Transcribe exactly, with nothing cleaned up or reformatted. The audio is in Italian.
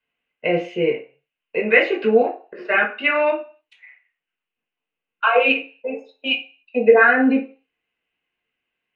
Eh sì. Invece tu, per esempio, hai questi più grandi